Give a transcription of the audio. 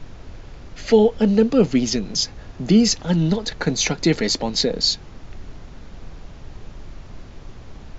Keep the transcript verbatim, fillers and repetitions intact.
For a number of reasons, these are not constructive responses.